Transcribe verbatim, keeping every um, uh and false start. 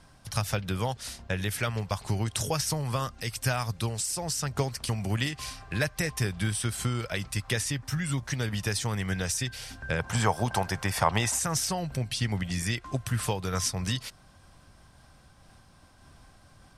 Rafales de vent, les flammes ont parcouru trois cent vingt hectares, dont cent cinquante qui ont brûlé. La tête de ce feu a été cassée, plus aucune habitation n'est menacée. Euh, plusieurs routes ont été fermées, cinq cents pompiers mobilisés au plus fort de l'incendie.